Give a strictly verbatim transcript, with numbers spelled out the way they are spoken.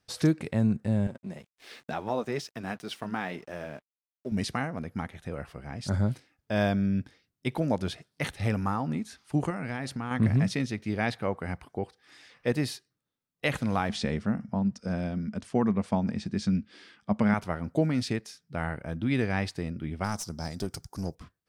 stuk en uh, nee. Nou, wat het is, en het is voor mij uh, onmisbaar, want ik maak echt heel erg veel rijst. Uh-huh. Um, ik kon dat dus echt helemaal niet vroeger, rijst maken. Mm-hmm. En sinds ik die rijstkoker heb gekocht, het is echt een lifesaver. Want um, het voordeel daarvan is, het is een apparaat waar een kom in zit. Daar uh, doe je de rijst in, doe je water erbij en drukt op een knop.